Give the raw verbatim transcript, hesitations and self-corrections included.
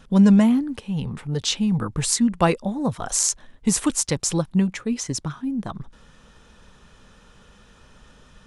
When the man came from the chamber pursued by all of us, his footsteps left no traces behind them.